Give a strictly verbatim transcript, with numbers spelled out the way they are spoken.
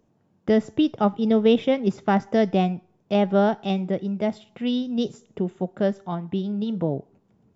the speed of innovation is faster than ever and the industry needs to focus on being nimble